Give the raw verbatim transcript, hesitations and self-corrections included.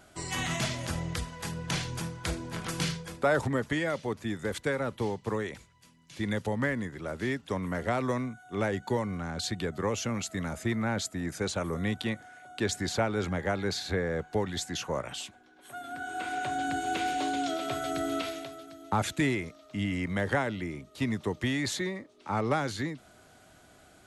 Τα έχουμε πει από τη Δευτέρα το πρωί. Την επομένη δηλαδή των μεγάλων λαϊκών συγκεντρώσεων στην Αθήνα, στη Θεσσαλονίκη και στις άλλες μεγάλες πόλεις της χώρας. Αυτή η μεγάλη κινητοποίηση αλλάζει